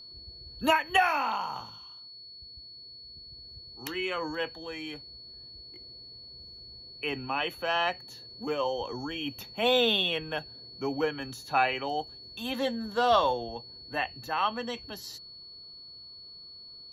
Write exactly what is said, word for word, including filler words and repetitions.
Not nah! Rhea Ripley, in my fact, will retain the women's title, even though that Dominic Mysterio